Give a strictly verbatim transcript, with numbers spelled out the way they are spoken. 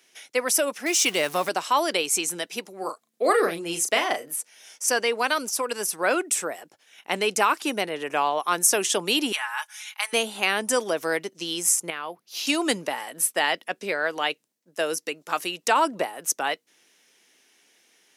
They were so appreciative over the holiday season that people were ordering these beds. So they went on sort of this road trip and they documented it all on social media, and they hand-delivered these now human beds that appear like those big puffy dog beds, but